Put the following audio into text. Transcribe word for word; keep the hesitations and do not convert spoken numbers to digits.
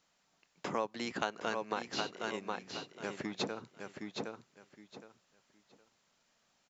Probably can't earn Probably much can't earn in much the future, the future, the future, the future.